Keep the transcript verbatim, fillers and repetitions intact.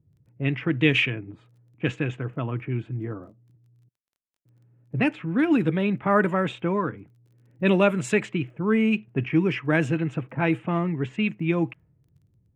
and traditions, just as their fellow Jews in Europe. And that's really the main part of our story. In eleven sixty-three, the Jewish residents of Kaifeng received the okay